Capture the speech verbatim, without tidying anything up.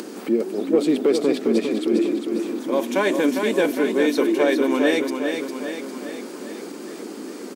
Beautiful. What's his business conditions? Well, I've tried him three different ways. I've tried him on eggs.